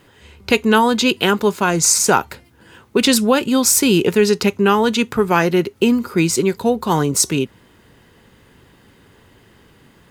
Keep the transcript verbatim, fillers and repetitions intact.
Technology amplifies suck, which is what you'll see if there's a technology-provided increase in your cold calling speed.